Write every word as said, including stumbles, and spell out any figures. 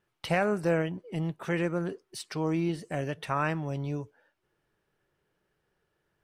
Tell their incredible stories at the time when you